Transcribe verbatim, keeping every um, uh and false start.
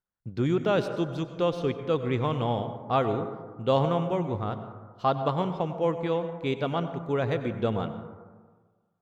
দুয়োটা স্তূপযুক্ত চৈত্যগৃহ ন আৰু দহ নম্বৰ গুহাত সাতবাহন সম্পৰ্কীয় কেইটামান টুকুৰাহে বিদ্যমান।